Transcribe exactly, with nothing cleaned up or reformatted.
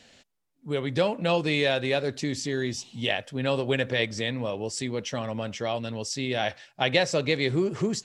Well, we don't know the uh, the other two series yet. We know that Winnipeg's in. Well, we'll see what Toronto, Montreal, and then we'll see. Uh, I guess I'll give you who who's